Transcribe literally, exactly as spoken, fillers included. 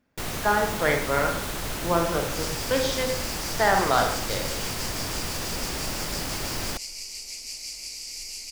Skyscraper was a suspicious satellite dish.